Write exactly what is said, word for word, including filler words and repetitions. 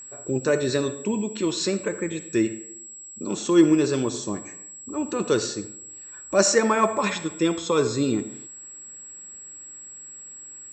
contradizendo tudo o que eu sempre acreditei. Não sou imune às emoções. Não tanto assim. Passei a maior parte do tempo sozinha.